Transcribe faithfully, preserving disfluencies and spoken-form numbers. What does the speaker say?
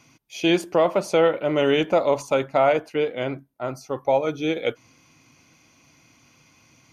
She is Professor Emerita of Psychiatry and Anthropology at